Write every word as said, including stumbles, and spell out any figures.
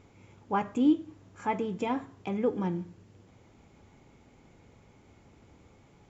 Wati, Khadija and Lukman.